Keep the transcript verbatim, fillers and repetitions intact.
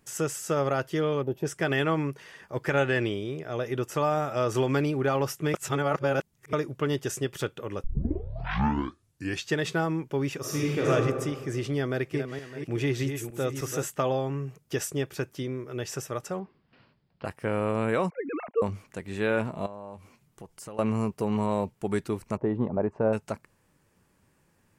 ses vrátil do Česka nejenom okradený, ale i docela zlomený událostmi, co nevarvali úplně těsně před odletem. Ještě než nám povíš o svých zážitcích z Jižní Ameriky, můžeš říct, co se stalo těsně před tím, než ses vracel? Tak jo, takže po celém tom pobytu na té Jižní Americe, tak